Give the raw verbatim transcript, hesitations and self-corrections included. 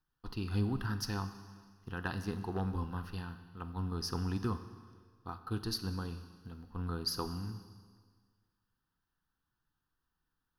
thì Haywood Hansel thì là đại diện của Bomber Mafia, là một con người sống lý tưởng, và Curtis LeMay là một con người sống